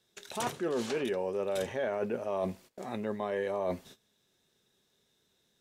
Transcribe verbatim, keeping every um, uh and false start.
popular video that I had um, under my uh,